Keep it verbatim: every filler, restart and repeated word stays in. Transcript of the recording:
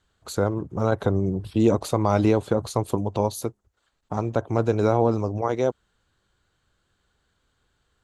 أقسام أنا كان في أقسام عالية وفي أقسام في المتوسط. عندك مدني ده هو المجموع جاب.